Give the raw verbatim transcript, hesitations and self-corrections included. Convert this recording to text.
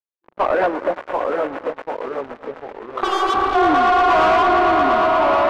Họ là một cái họ là một cái họ là một cái họ là